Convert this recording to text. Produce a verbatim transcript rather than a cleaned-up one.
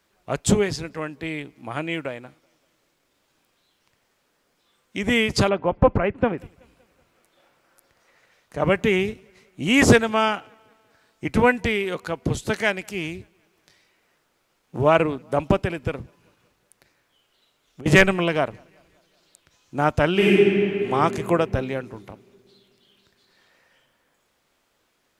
అచ్చు వేసినటువంటి మహనీయుడు ఆయన. ఇది చాలా గొప్ప ప్రయత్నం ఇది. కాబట్టి ఈ సినిమా ఇటువంటి ఒక పుస్తకానికి వారు దంపతులు ఇద్దరు, విజయనిర్మల గారు, నా తల్లి మాకి కూడా తల్లి అంటుంటాం.